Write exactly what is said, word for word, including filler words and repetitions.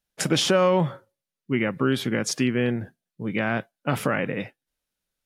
to the show. We got Bruce, we got Steven, we got a Friday.